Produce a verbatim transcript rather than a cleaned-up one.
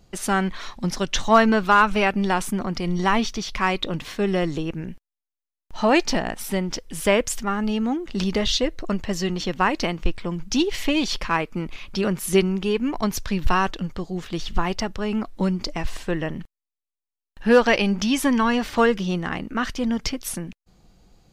unsere Träume wahr werden lassen und in Leichtigkeit und Fülle leben. Heute sind Selbstwahrnehmung, Leadership und persönliche Weiterentwicklung die Fähigkeiten, die uns Sinn geben, uns privat und beruflich weiterbringen und erfüllen. Höre in diese neue Folge hinein, mach dir Notizen.